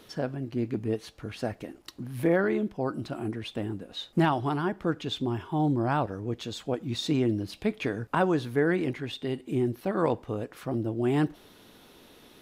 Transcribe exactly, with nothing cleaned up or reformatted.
seven gigabits per second. Very important to understand this. Now, when I purchased my home router, which is what you see in this picture, I was very interested in throughput from the W A N.